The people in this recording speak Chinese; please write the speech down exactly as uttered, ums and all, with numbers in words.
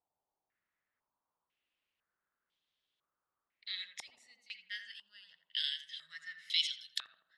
嗯，近是近，但是因为呃台湾真的非常的高，